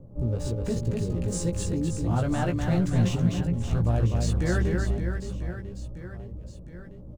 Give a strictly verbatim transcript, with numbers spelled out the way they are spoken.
with a sophisticated six-speed automatic transmission providing a spirited